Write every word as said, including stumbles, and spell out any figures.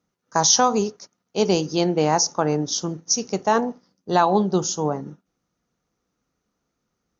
Khaxoggik ere jende askoren suntsiketan lagundu zuen.